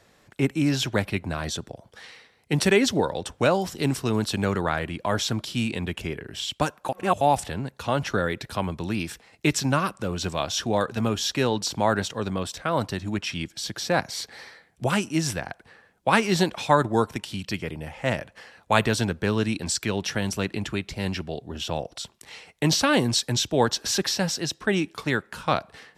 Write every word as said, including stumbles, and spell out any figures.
It is recognizable. In today's world, wealth, influence, and notoriety are some key indicators, but quite often, contrary to common belief, it's not those of us who are the most skilled, smartest, or the most talented who achieve success. Why is that? Why isn't hard work the key to getting ahead? Why doesn't ability and skill translate into a tangible result? In science and sports, success is pretty clear-cut.